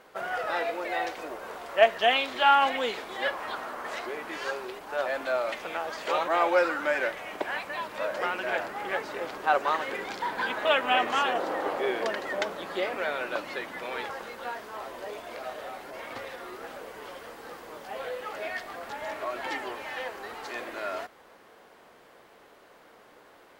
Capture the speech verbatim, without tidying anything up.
That's James John Williams. Yep. And uh, Ron Weathers made a. Monica. Yes, yes. How to Monica? You put it around mine. Good. You can round it up six points. On people in. Uh,